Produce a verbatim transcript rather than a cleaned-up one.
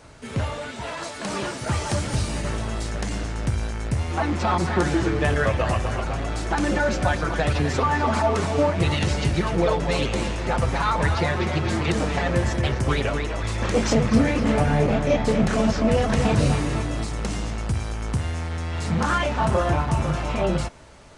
I'm Tom Cruise, inventor of the Hubba Hubba. I'm a nurse by profession, so I know how important it is to your well-being to have a power chair that gives you independence and freedom. It's a great ride. It didn't cost me a penny. My Hubba Hubba.